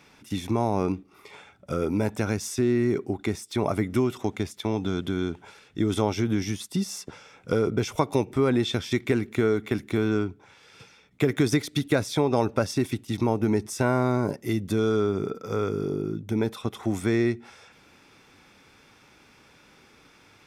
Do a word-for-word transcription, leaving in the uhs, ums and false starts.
Effectivement, euh, euh, m'intéresser aux questions, avec d'autres, aux questions de, de, et aux enjeux de justice, euh, ben, je crois qu'on peut aller chercher quelques, quelques, quelques explications dans le passé, effectivement, de médecins et de, euh, de m'être retrouvé